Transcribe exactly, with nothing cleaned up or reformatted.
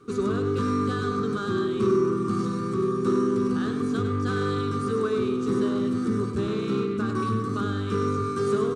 was working down the mine, and sometimes the wages then were paid back in fines. So